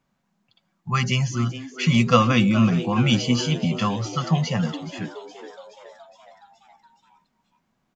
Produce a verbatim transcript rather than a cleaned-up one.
威金斯是一个位于美国密西西比州斯通县的城市。